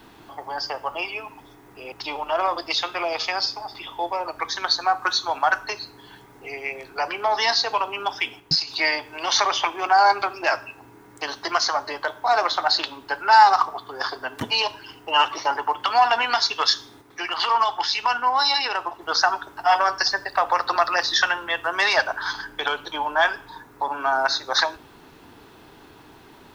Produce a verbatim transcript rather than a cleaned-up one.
voy a hacer con ello. El tribunal, a petición de la defensa, fijó para la próxima semana, próximo martes, eh, la misma audiencia por los mismos fines. Así que no se resolvió nada en realidad. El tema se mantiene tal cual, la persona sigue internada bajo custodia de gendarmería en el hospital de Puerto Montt, la misma situación. Y nosotros nos opusimos al nuevo día y ahora porque pensamos que estaban los antecedentes para poder tomar la decisión inmediata, pero el tribunal, por una situación